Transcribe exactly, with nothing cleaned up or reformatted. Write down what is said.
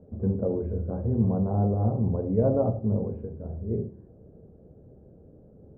अत्यंत आवश्यक आहे. मनाला मर्यादा असणं आवश्यक आहे.